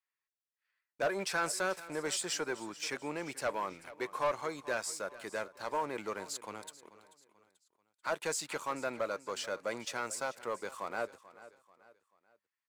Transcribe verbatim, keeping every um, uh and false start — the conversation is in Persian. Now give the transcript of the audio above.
در این چند سطر نوشته شده بود چگونه میتوان به کارهایی دست زد که در توان لورنس کنت بود. هر کسی که خواندن بلد باشد و این چند سطر را بخواند،